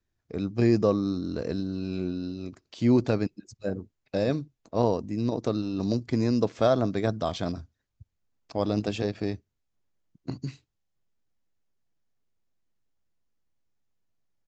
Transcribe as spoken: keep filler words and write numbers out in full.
البيضة ال- الكيوتة بالنسبة له، فاهم؟ اه دي النقطة اللي ممكن ينضب فعلا بجد عشانها. ولا انت شايف ايه؟